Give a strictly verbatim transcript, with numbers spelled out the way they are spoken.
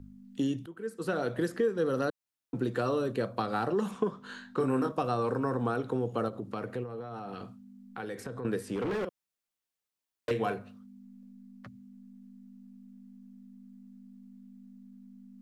¿Y tú crees, o sea, crees que de verdad es complicado de que apagarlo con un apagador normal como para ocupar que lo haga Alexa con decirle? ¿O da igual?